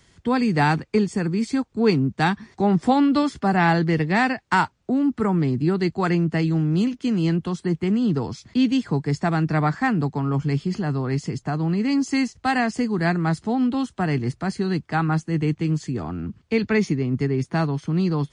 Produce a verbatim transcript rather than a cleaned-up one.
actualidad, el servicio cuenta con fondos para albergar a un promedio de cuarenta y un mil quinientos detenidos y dijo que estaban trabajando con los legisladores estadounidenses para asegurar más fondos para el espacio de camas de detención. El presidente de Estados Unidos,